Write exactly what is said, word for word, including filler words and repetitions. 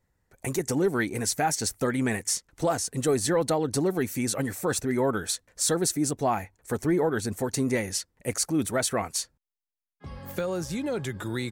and get delivery in as fast as thirty minutes. Plus, enjoy zero dollars delivery fees on your first three orders. Service fees apply. For three orders in fourteen days. Excludes restaurants. Fellas, you know Degree